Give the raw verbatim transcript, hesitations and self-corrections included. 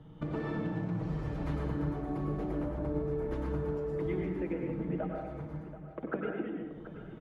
유일세계입니다.